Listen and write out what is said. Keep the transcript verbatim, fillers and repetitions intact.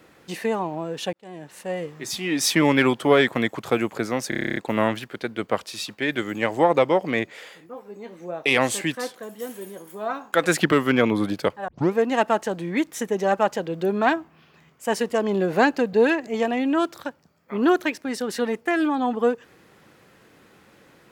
différents, chacun fait. Et si, si on est lotois et qu'on écoute Radio Présence et qu'on a envie peut-être de participer, de venir voir d'abord, mais... D'abord venir voir. Et ensuite... C'est très très bien de venir voir. Quand est-ce qu'ils peuvent venir, nos auditeurs? Alors, vous venir à partir du huit, c'est-à-dire à partir de demain. Ça se termine le vingt-deux. Et il y en a une autre, une autre exposition, si on est tellement nombreux.